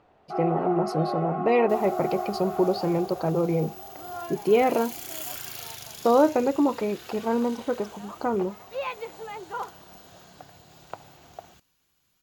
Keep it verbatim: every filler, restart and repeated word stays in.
que nada más son zonas verdes, hay parques que son puro cemento, calor y, y tierra. Todo depende como que, que realmente es lo que estás buscando.